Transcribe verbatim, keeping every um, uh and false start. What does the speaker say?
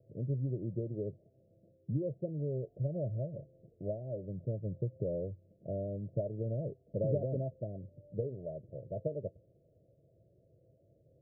interview that we did with U S Senator Kamala Harris live in San Francisco on Saturday night. But I was F M. They loved her. That felt like a